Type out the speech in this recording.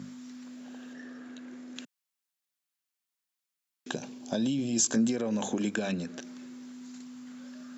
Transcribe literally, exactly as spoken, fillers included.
Оливия Искандеровна хулиганит.